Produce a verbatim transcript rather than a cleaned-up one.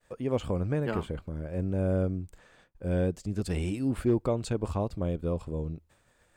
Je was gewoon het manager, ja. zeg maar. En um, uh, het is niet dat we heel veel kansen hebben gehad, maar je hebt wel gewoon